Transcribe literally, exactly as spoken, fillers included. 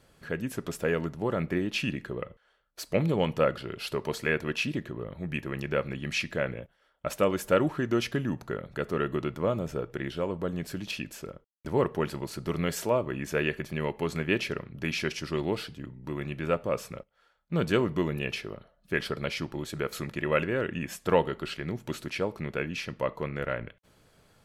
находиться постоялый двор Андрея Чирикова. Вспомнил он также, что после этого Чирикова, убитого недавно ямщиками, осталась старуха и дочка Любка, которая года два назад приезжала в больницу лечиться. Двор пользовался дурной славой, и заехать в него поздно вечером, да еще с чужой лошадью, было небезопасно. Но делать было нечего. Фельдшер нащупал у себя в сумке револьвер и, строго кашлянув, постучал кнутовищем по оконной раме.